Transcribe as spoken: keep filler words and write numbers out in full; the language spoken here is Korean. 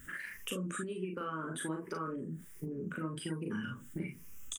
좀 분위기가 좋았던 음, 그런 기억이 나요. 네.